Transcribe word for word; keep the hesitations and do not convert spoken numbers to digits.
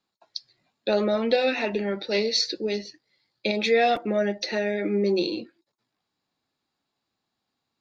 Belmondo had been replaced with Andrea Montermini.